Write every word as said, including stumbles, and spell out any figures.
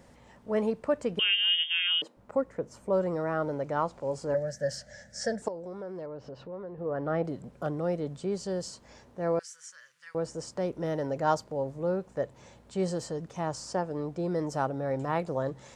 When he put together portraits floating around in the Gospels, there was this sinful woman, there was this woman who anointed, anointed Jesus, there was this, there was the statement in the Gospel of Luke that Jesus had cast seven demons out of Mary Magdalene.